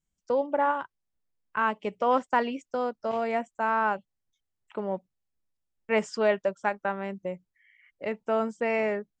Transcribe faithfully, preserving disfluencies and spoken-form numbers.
acostumbra a que todo está listo, todo ya está como resuelto exactamente. Entonces,